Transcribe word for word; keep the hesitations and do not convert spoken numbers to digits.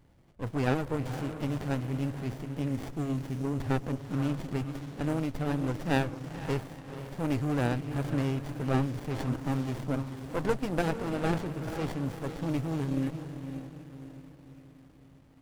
If we are going to see any kind of an increase in schools, it won't happen immediately, and only time will tell if Tony Holohan has made the wrong decision on this one. But looking back on a lot of the decisions that Tony Holohan